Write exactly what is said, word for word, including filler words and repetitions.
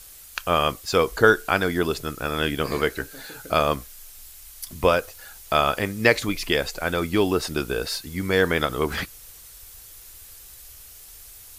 Um, so Kurt, I know you're listening, and I know you don't know Victor, um, but uh, and next week's guest, I know you'll listen to this. You may or may not know